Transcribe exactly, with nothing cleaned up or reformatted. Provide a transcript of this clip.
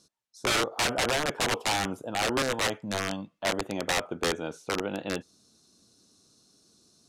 So I've, I've done it a couple times, and I really like knowing everything about the business, sort of in a, in a